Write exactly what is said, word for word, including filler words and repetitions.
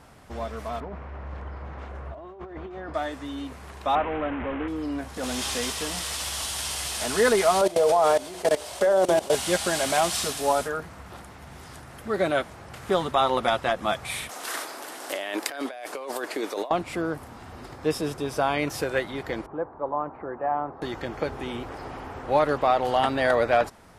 water bottle. Over here by the bottle and balloon filling station. And really all you want, you can experiment with different amounts of water. We're going to fill the bottle about that much. And come back over to the launcher. This is designed so that you can flip the launcher down so you can put the water bottle on there without